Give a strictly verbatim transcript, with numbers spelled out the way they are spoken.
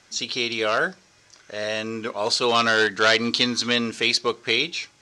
C K D R, and also on our Dryden Kinsman Facebook page.